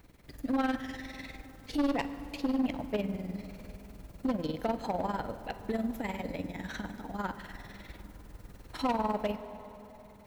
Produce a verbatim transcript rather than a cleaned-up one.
ว่าที่แบบที่เหมียวเป็นอย่างนี้ก็เพราะว่าแบบเรื่องแฟนอะไรเงี้ยค่ะแต่ว่าพอไป